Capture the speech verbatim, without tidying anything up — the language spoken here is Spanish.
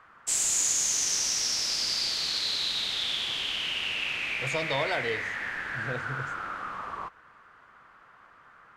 No son dólares.